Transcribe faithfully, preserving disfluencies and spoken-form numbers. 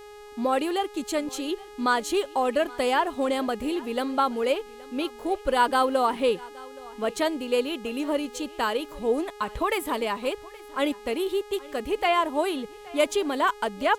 Modular किचनची माझी order तयार होण्यामधील विलंबामुळे मी खूप रागावलो आहे. वचन दिलेली डिलिव्हरीची तारीख होऊन आठवडे झाले आहेत आणि तरीही ती कधी तयार होईल याची मला अद्याप